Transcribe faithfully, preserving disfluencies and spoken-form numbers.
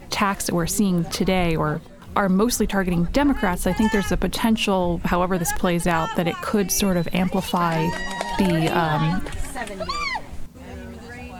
attacks that we're seeing today or are mostly targeting Democrats, I think there's a potential, however this plays out, that it could sort of amplify the um,